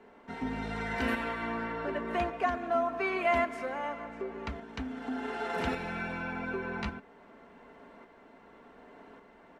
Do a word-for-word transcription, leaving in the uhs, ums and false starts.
But I think I know the answer.